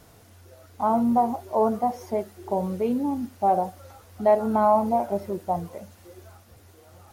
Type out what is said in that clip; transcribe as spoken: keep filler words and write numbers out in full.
Ambas ondas se combinan para dar una onda resultante.